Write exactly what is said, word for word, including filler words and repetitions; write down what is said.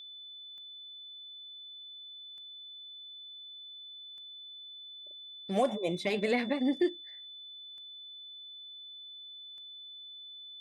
مدمن شاي بلبن.